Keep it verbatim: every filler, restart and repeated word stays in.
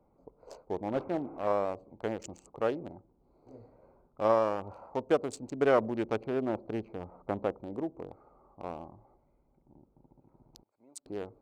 Вот, но начнем, конечно, с Украины. Вот пятого сентября будет очередная встреча контактной группы в Минске.